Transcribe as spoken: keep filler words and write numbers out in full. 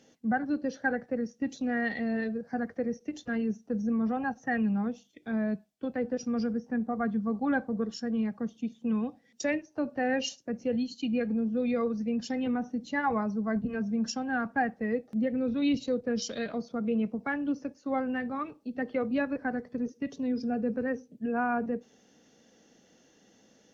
Bardzo też charakterystyczne, charakterystyczna jest wzmożona senność. Tutaj też może występować w ogóle pogorszenie jakości snu. Często też specjaliści diagnozują zwiększenie masy ciała z uwagi na zwiększony apetyt. Diagnozuje się też osłabienie popędu seksualnego i takie objawy charakterystyczne już dla depresji, dla depresji